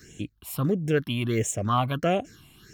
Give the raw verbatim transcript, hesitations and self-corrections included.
समुद्रतीरे समागता।